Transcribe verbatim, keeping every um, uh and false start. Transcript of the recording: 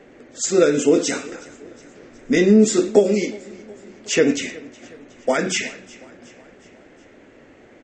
诗人所讲的民是公义、清洁、完全。